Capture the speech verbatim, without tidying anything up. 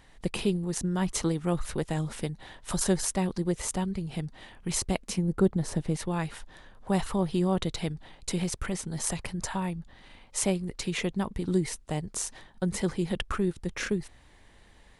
The king was mightily wroth with Elphin for so stoutly withstanding him, respecting the goodness of his wife, wherefore he ordered him to his prison a second time, saying that he should not be loosed thence until he had proved the truth.